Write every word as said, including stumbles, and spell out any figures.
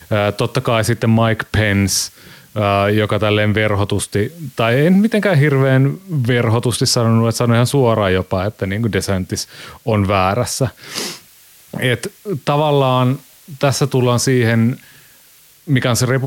Ää, totta kai sitten Mike Pence, ää, joka tälleen verhotusti, tai en mitenkään hirveän verhotusti sanonut, että sanoi ihan suoraan jopa, että niin kuin DeSantis on väärässä. Et tavallaan tässä tullaan siihen, mikä on se